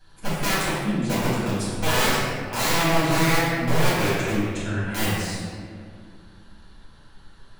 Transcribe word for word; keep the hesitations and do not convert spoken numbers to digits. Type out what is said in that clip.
Return hence.